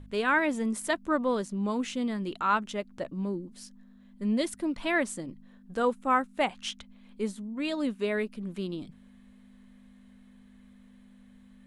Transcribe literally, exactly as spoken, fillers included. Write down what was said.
They are as inseparable as motion and the object that moves. And this comparison, though far-fetched, is really very convenient.